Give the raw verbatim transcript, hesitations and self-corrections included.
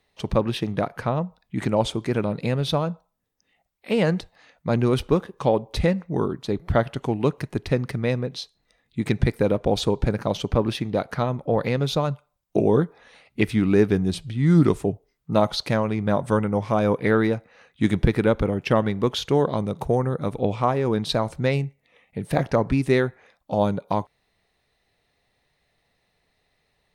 publishing dot com. You can also get it on Amazon. And my newest book called ten words, A Practical Look at the Ten Commandments. You can pick that up also at Pentecostal Publishing dot com or Amazon. Or if you live in this beautiful Knox County, Mount Vernon, Ohio area, you can pick it up at our charming bookstore on the corner of Ohio and South Main. In fact, I'll be there on October